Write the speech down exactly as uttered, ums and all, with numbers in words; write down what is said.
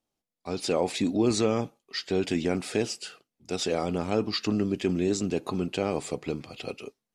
Als er auf die Uhr sah, stellte Jan fest, dass er eine halbe Stunde mit dem Lesen der Kommentare verplempert hatte.